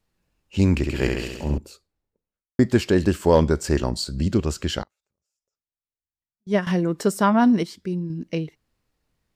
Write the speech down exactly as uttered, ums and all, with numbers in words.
hingekriegt. Und bitte stell dich vor und erzähl uns, wie du das geschafft hast. Ja, hallo zusammen, ich bin Elke